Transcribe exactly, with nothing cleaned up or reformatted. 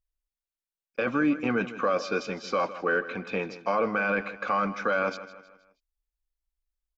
Every image processing software contains automatic contrast,